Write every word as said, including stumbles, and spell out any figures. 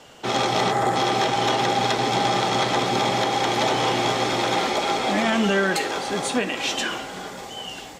And there it is, it's finished.